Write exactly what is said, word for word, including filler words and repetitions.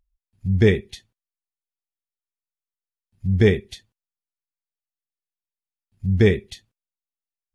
bit, bit, bit.